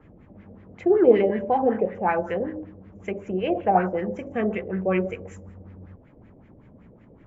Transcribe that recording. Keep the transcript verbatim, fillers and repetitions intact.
two million four hundred thousand sixty-eight thousand six hundred forty-six.